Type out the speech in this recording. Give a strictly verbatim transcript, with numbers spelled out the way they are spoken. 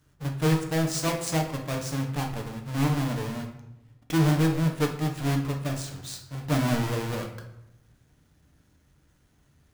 a faithful, self-sacrificing faculty now numbering two hundred fifty-three professors have done all your work.